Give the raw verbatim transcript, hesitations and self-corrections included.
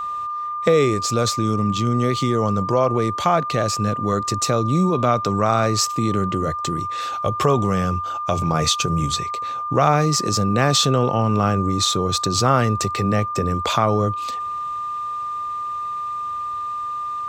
Hey, it's Leslie Odom Junior here on the Broadway Podcast Network to tell you about the Rise Theater Directory, a program of Maestra Music. Rise is a national online resource designed to connect and empower